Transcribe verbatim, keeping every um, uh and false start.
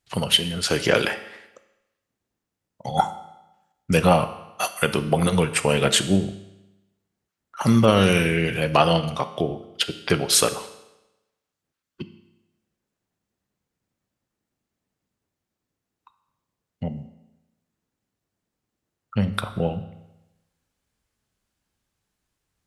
그럼 없이 설계할래. 어. 내가 아무래도 먹는 걸 좋아해가지고 한 달에 만 원 갖고 절대 못 살아. 어. 그러니까 뭐